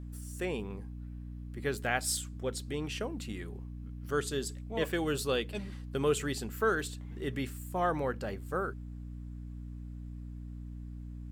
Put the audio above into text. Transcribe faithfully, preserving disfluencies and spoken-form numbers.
thing because that's what's being shown to you. Versus well, if it was like and, the most recent first, it'd be far more diverse.